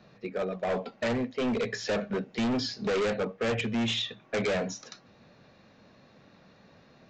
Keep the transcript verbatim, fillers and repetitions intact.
about anything except the things they have a prejudice against.